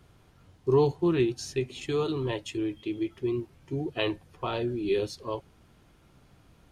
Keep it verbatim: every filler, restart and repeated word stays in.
Rohur reach sexual maturity between two and five years of